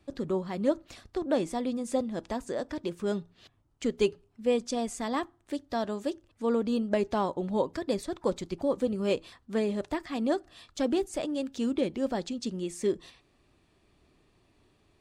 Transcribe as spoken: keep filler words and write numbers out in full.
thủ đô hai nước, thúc đẩy giao lưu nhân dân, hợp tác giữa các địa phương. Chủ tịch Vyacheslav Viktorovich Volodin bày tỏ ủng hộ các đề xuất của Chủ tịch Quốc hội Vương Đình Huệ về hợp tác hai nước, cho biết sẽ nghiên cứu để đưa vào chương trình nghị sự